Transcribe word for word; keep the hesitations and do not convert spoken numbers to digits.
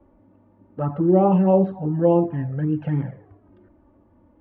Doctor Rawhouse home run and Maggie Kane.